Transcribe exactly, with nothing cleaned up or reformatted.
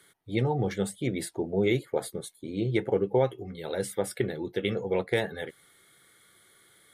Jinou možností výzkumu jejich vlastností je produkovat uměle svazky neutrin o velké energii.